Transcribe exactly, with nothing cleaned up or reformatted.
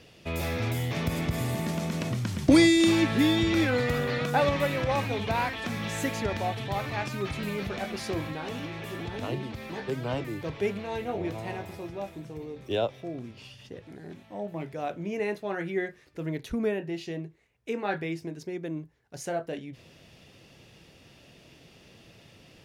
We here. Hello, everybody, and welcome back to the Six-Yard Box Podcast. You are tuning in for episode ninety. Is it ninety? ninety. Yeah. Big ninety. The big nine. No, we have ten episodes left until the... Yep. Holy shit, man. Oh, my God. Me and Antoine are here delivering a two-man edition in my basement. This may have been a setup that you...